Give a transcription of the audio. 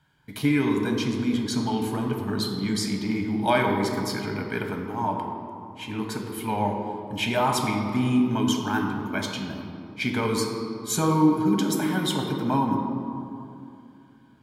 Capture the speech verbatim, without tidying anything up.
Akil, then she's meeting some old friend of hers from U C D who I always considered a bit of a knob. She looks at the floor and she asks me the most random question now. She goes, "So who does the housework at the moment?"